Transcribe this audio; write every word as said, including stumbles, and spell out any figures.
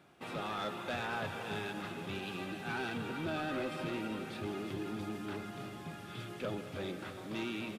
Are bad and mean and menacing too. Don't think me